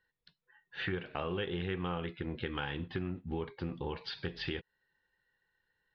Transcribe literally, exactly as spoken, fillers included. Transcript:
Für alle ehemaligen Gemeinden wurden Ortsbezirke